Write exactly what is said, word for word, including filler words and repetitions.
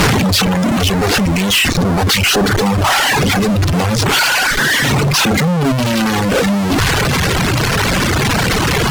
مثلا لما بقى في الجيش وبقى في الشرطة الحاجات بتتلاحظ. فكان